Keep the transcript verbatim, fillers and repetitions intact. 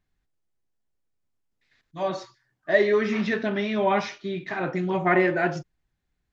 Nossa, é, e hoje em dia também eu acho que, cara, tem uma variedade